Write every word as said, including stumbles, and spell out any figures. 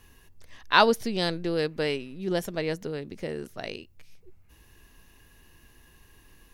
I was too young to do it, but you let somebody else do it because, like,